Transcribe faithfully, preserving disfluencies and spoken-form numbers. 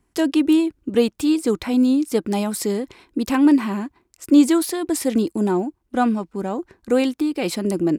तगिबि ब्रैथि जौथाइनि जोबनायावसो बिथांमोनहा स्निजौसो बोसोरनि उनाव ब्रह्मपुरआव रयेल्टी गायसनदोंमोन।